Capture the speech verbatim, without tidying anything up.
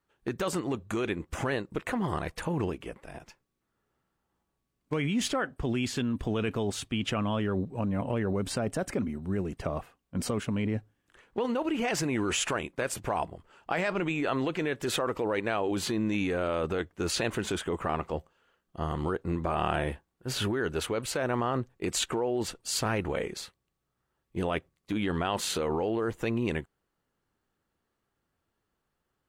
It doesn't look good in print, but come on, I totally get that. Well, if you start policing political speech on all your on your all your websites, that's going to be really tough. And social media. Well, nobody has any restraint. That's the problem. I happen to be. I'm looking at this article right now. It was in the uh, the the San Francisco Chronicle, um, written by. This is weird. This website I'm on, it scrolls sideways. You like do your mouse uh, roller thingy and it.